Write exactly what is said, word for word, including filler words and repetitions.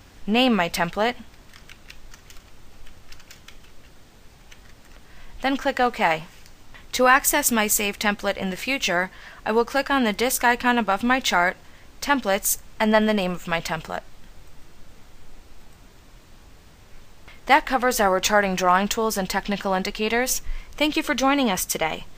name my template, then click OK. To access my saved template in the future, I will click on the disk icon above my chart, Templates, and then the name of my template. That covers our charting drawing tools and technical indicators. Thank you for joining us today.